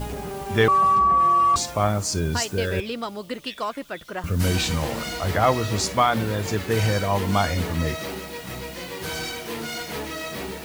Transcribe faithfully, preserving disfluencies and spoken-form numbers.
Responses that information on. Like I was responding as if they had all of my information.